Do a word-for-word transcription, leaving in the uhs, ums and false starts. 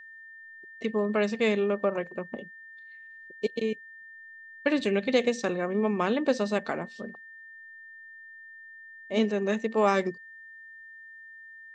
Tipo, me parece que es lo correcto ahí. Y- pero yo no quería que salga. Mi mamá le empezó a sacar afuera. ¿Entendés? Tipo, ah,